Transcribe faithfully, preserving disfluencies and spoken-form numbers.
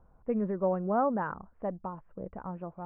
"Things are going well now," said Bossuet to Enjolras.